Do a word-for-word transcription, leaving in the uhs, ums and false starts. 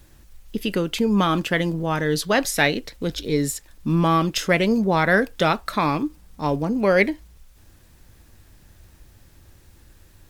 If you go to Mom Treading Water's website, which is mom treading water dot com, all one word,